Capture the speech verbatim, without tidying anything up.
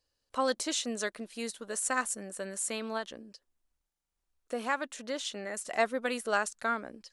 Politicians are confused with assassins in the same legend. They have a tradition as to everybody's last garment.